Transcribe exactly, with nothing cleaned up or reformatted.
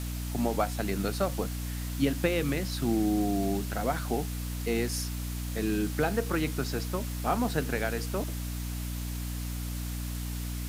cómo va saliendo el software. Y el P M, su trabajo es, el plan de proyecto es esto, vamos a entregar esto,